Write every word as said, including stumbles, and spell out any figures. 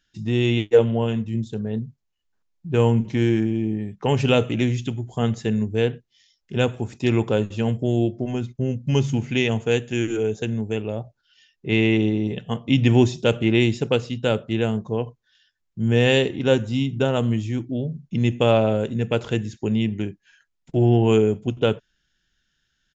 décidé il y a moins d'une semaine. Donc, euh, quand je l'ai appelé juste pour prendre ses nouvelles, il a profité de l'occasion pour, pour me, pour, pour me souffler, en fait, euh, cette nouvelle-là. Et en- il devait aussi t'appeler. Je ne sais pas s'il t'a appelé encore, mais il a dit dans la mesure où il n'est pas, il n'est pas très disponible pour, euh, pour t'appeler